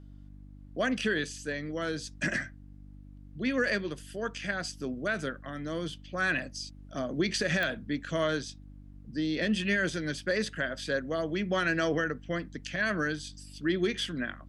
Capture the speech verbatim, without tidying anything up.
One curious thing was we were able to forecast the weather on those planets uh, weeks ahead because the engineers in the spacecraft said, well, we want to know where to point the cameras three weeks from now.